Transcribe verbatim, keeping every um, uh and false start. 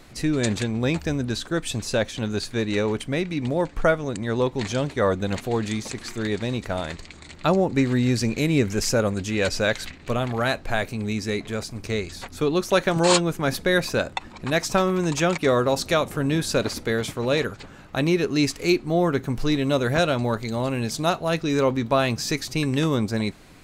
two engine linked in the description section of this video, which may be more prevalent in your local junkyard than a four G sixty-three of any kind. I won't be reusing any of this set on the G S X, but I'm rat packing these eight just in case. So it looks like I'm rolling with my spare set, and next time I'm in the junkyard I'll scout for a new set of spares for later. I need at least eight more to complete another head I'm working on, and it's not likely that I'll be buying sixteen new ones any